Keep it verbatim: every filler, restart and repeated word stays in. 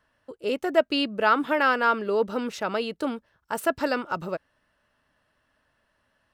एतदपि ब्राह्मणानां लोभं शमयितुम् असफलम् अभवत्।